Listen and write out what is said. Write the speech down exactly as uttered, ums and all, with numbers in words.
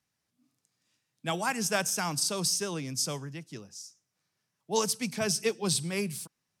Now, why does that sound so silly and so ridiculous? Well, it's because it was made for